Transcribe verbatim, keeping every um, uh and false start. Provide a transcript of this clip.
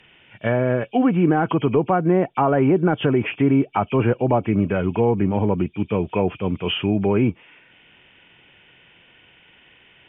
E, uvidíme, ako to dopadne, ale jeden celá štyri a to, že oba týmy dajú gól, by mohlo byť tutovkou v tomto súboji.